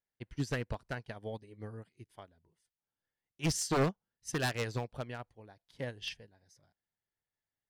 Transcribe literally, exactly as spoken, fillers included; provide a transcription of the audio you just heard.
est plus important qu'avoir des murs et de faire de la bouffe. Et ça, c'est la raison première pour laquelle je fais de la restauration.